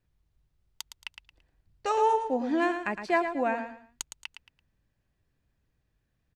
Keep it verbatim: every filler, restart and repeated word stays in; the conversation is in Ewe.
Towo ƒo xlã atsiaƒua.